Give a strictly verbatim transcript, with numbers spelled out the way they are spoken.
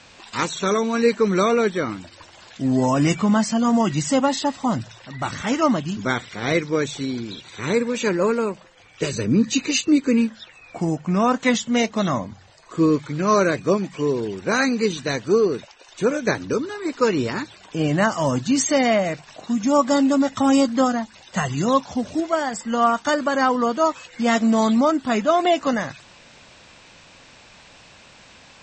السلام علیکم لالا جان. و علیکم السلام آجی سیب اشرف خان. بخیر آمدی؟ بخیر باشی. خیر باشه لالا. در زمین چی کشت میکنی؟ کوکنار کشت میکنم. کوکنار گم کو رنگش دگور. چرا گندم نمیکاری ها؟ اینه آجی سیب کجا گندم قاید داره؟ تریاک خو خوب است، لااقل بر اولادا یک نانمان پیدا میکنه.